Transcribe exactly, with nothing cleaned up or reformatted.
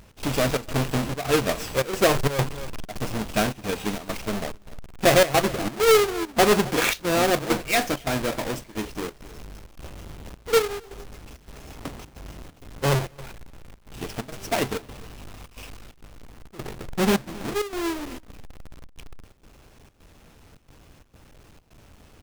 die Sonntagsprüfung über Albers. Er ist auch so, ach, das ist ein Kleinkind, deswegen einmal Schwimmbad. Ja, hey, hab ich auch. Aber so, ja, da wird ein erster Scheinwerfer ausgerichtet. Und jetzt kommt das zweite.